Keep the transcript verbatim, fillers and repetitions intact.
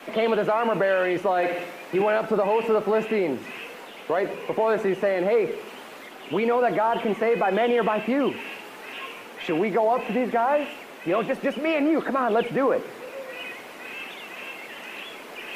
came with his armor bearer, and he's like, he went up to the host of the Philistines. Right before this, he's saying, hey, we know that God can save by many or by few. Should we go up to these guys? You know, just, just me and you. Come on, let's do it.